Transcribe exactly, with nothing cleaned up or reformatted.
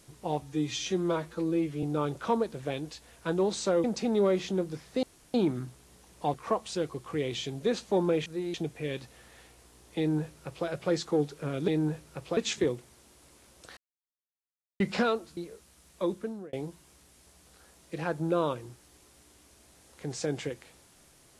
of the Schumacher-Levy nine Comet event, and also continuation of the theme of crop circle creation. This formation appeared in a, pla a place called uh, in a Litchfield. You count the open ring, it had nine concentric